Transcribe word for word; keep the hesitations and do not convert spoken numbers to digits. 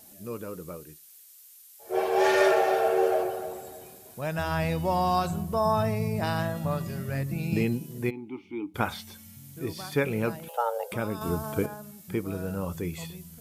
No doubt about it. When I was a boy, I was ready. The, the industrial past has certainly helped the character of pe people of the North East.